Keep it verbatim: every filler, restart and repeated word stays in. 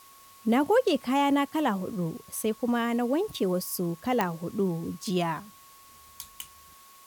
Na goge kayana kala huɗu sai kuma na wanke wasu kala huɗu jiya.